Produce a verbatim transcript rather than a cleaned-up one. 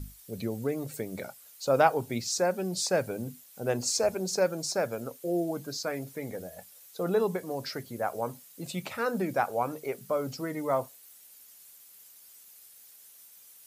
with your ring finger. So that would be seven, seven, and then seven, seven, seven, all with the same finger there. So a little bit more tricky, that one. If you can do that one, it bodes really well.